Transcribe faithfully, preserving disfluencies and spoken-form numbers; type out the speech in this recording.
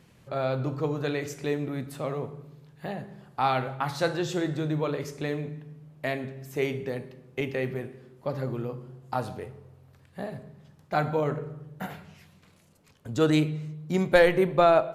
দুঃখ বোঝালে exclaimed with sorrow, হ্যাঁ। আর আশ্চর্যের সহিত যদি বলে এক্সক্লেমড অ্যান্ড সেইড দ্যাট, এই টাইপের কথাগুলো আসবে, হ্যাঁ। তারপর যদি ইম্পারেটিভ বা